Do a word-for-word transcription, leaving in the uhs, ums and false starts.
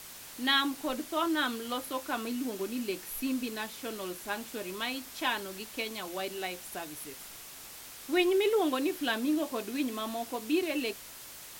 Nam kod tho nam loso kama iluongo ni Lake Simbi National Sanctuary ma ichano gi Kenya Wildlife Services. Winy miluongo ni flamingo kod winy mamoko biro e Lake